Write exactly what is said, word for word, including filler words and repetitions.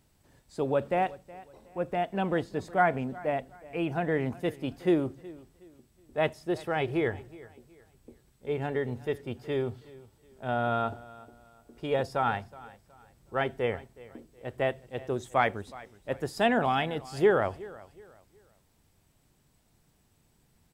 So what that, what that number is describing, that eight hundred fifty-two, that's this right here, eight hundred fifty-two uh, P S I, right there, at, that, at those fibers. At the center line, it's zero.